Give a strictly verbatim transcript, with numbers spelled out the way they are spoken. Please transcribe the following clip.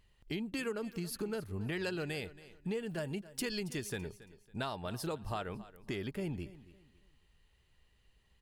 ఇంటి రుణం తీసుకున్న రెండేళ్లలోనే నేను దాన్ని చెల్లించేశాను. నా మనసులో భారం తేలికైంది.